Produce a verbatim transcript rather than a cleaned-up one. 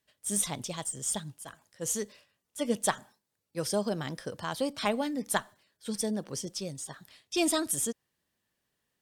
资产价值上涨，可是这个涨有时候会蛮可怕。所以台湾的涨说真的不是建商，建商只是